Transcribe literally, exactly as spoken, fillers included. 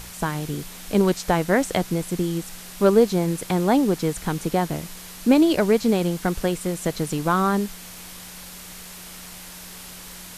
society in which diverse ethnicities, religions, and languages come together, many originating from places such as Iran,